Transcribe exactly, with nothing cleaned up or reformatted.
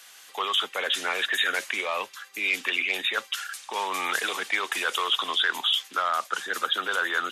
protocolos operacionales que se han activado y de inteligencia con el objetivo que ya todos conocemos, la preservación de la vida.